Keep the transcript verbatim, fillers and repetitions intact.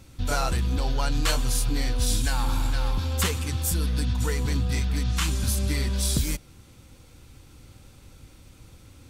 About it, no, I never snitch. Nah, take it to the grave and dig a deeper stitch.